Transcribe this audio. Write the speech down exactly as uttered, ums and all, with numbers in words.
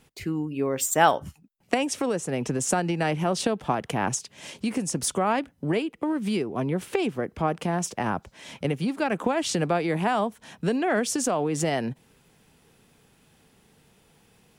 to yourself. Thanks for listening to the Sunday Night Health Show podcast. You can subscribe, rate, or review on your favorite podcast app. And if you've got a question about your health, the nurse is always in.